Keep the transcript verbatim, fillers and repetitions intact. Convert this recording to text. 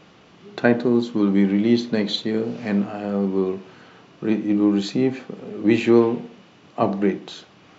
titles will be released next year and I will it will receive visual upgrades